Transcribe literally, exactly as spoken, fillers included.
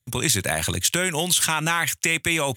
Hoe is het eigenlijk? Steun ons, ga naar t p o